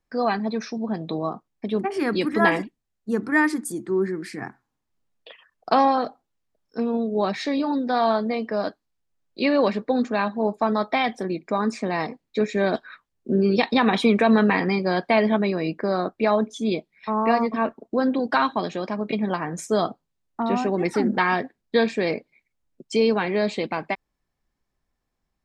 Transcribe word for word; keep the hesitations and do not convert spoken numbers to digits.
割完它就舒服很多，它就但是也不知道是也不难。也不知道是几度，是不是？呃，嗯，我是用的那个，因为我是蹦出来后放到袋子里装起来，就是你亚亚马逊专门买那个袋子上面有一个标记，标记哦它温度刚好的时候它会变成蓝色，就哦，是我每次这样子。拿热水接一碗热水把袋。